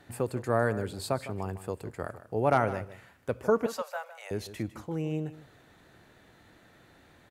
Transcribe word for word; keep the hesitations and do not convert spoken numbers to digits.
filter dryer and there's a suction line filter dryer. Well, what are they? The purpose of them is to clean